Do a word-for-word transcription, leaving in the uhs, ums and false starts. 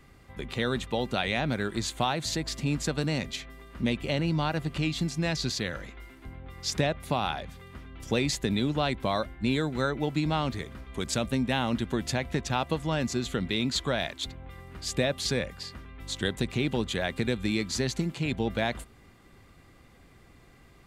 The carriage bolt diameter is five sixteenths of an inch. Make any modifications necessary. Step five. Place the new light bar near where it will be mounted. Put something down to protect the top of lenses from being scratched. Step six. Strip the cable jacket of the existing cable back